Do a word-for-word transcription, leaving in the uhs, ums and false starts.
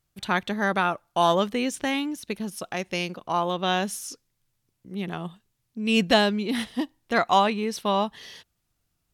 talk to her about all of these things because I think all of us, you know, need them. They're all useful.